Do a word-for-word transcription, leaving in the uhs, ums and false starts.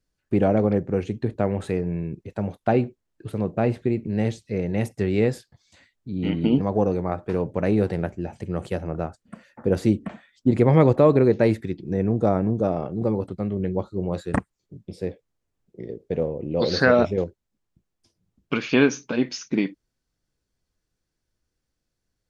pero ahora con el proyecto estamos en, estamos type, usando TypeScript, Nest, eh, Nest.js y no Ujú. me acuerdo qué más, pero por ahí yo tengo las, las tecnologías anotadas. Pero sí, y el que más me ha costado creo que TypeScript. Eh, nunca, nunca, nunca me costó tanto un lenguaje como ese. No sé, eh, pero O lo, lo sea, sobrellego. ¿prefieres TypeScript?